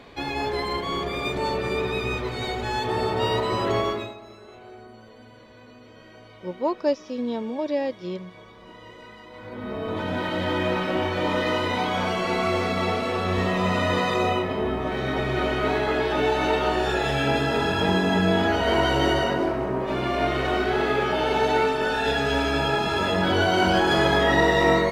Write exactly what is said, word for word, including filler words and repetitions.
Глубокое синее море один.